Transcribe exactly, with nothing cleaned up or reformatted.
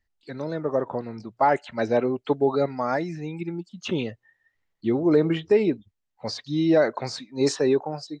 eu não lembro agora qual é o nome do parque, mas era o tobogã mais íngreme que tinha. E eu lembro de ter ido. Consegui, consegui, nesse aí eu consegui